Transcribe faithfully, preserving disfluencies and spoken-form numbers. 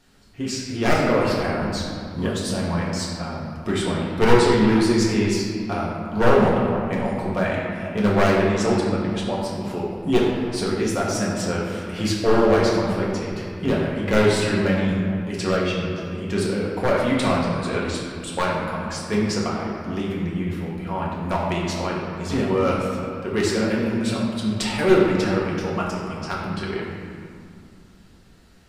He's, he hasn't got his parents, much the same way as um, Bruce Wayne, but also he loses his uh, role model in Uncle Ben in a way that he's ultimately responsible for. Yeah. So it is that sense of he's always conflicted. Yeah. He goes through many iterations. He does it quite a few times in those early Spider-Man comics. Thinks about leaving the uniform behind and not being Spider-Man. Is it yeah. worth the risk? And some, some terribly, terribly traumatic things happen to him.